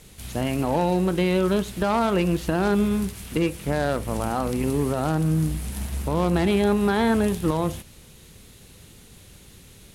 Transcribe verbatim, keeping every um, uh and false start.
saying, oh my dearest darling son, be careful how you run, for many a man is lost